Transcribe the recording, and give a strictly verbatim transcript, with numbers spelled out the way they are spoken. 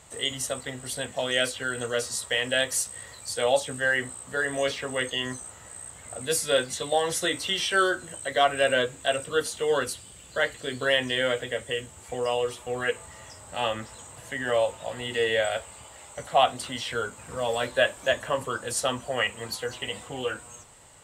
eighty something percent polyester and the rest is spandex. So also very, very moisture wicking. Uh, this is a, it's a long sleeve t-shirt. I got it at a, at a thrift store. It's practically brand new. I think I paid four dollars for it. Um, I figure I'll, I'll need a, uh, a cotton t-shirt, or I'll like that, that comfort at some point when it starts getting cooler.